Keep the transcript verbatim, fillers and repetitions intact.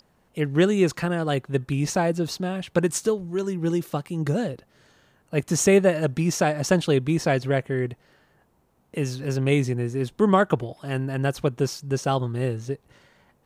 It really is kind of like the B-sides of Smash, but it's still really, really fucking good. Like, to say that a B-side, essentially a B-sides record is is amazing, is is remarkable, and and that's what this this album is. It,